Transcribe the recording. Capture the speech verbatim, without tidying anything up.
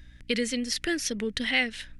It is indispensable to have